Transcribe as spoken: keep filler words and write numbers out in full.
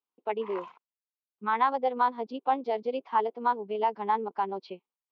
પડી ગયો. માણાવદરમાં હજી પણ જર્જરિત હાલતમાં ઉભેલા ઘણા મકાનો છે.